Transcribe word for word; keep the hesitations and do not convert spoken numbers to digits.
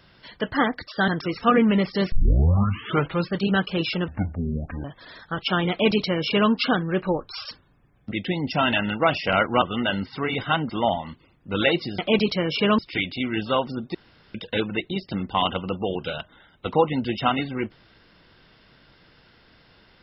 The pact signed with foreign ministers. It was the demarcation of the border. Our China editor Shirong Chun reports. Between China and Russia, rather than three hundred long, the latest editor Shirong treaty resolves the dispute over the eastern part of the border, according to Chinese reports.